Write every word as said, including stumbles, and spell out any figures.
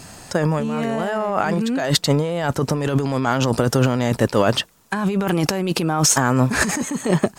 To je môj malý je... Leo, Anička mm-hmm. ešte nie a toto mi robil môj manžel, pretože on je aj tetovač. Á, výborne, to je Mickey Mouse. Áno.